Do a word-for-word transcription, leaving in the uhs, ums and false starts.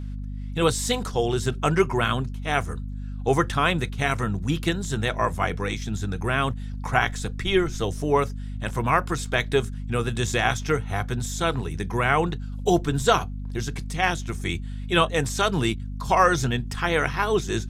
You know, a sinkhole is an underground cavern. Over time, the cavern weakens and there are vibrations in the ground, cracks appear, so forth. And from our perspective, you know, the disaster happens suddenly. The ground opens up. There's a catastrophe, you know, and suddenly cars and entire houses